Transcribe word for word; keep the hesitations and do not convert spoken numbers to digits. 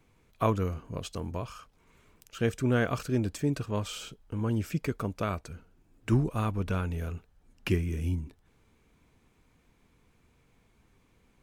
ouder was dan Bach, schreef toen hij achter in de twintig was een magnifieke kantate, Du aber Daniel, gehe hin.